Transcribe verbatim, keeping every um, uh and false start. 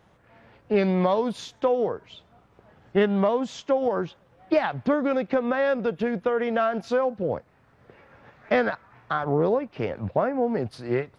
In most stores, in most stores, yeah, they're going to command the two thirty-nine sell point. And I really can't blame them. It's, it